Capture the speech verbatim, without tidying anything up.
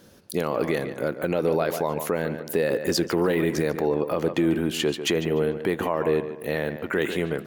you know, again, a, another lifelong friend that is a great example of, of a dude who's just genuine, big-hearted, and a great human.